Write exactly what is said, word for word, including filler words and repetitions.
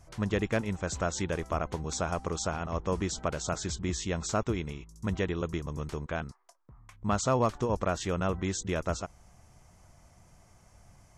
menjadikan investasi dari para pengusaha perusahaan otobis pada sasis bis yang satu ini menjadi lebih menguntungkan. Masa waktu operasional bis di atas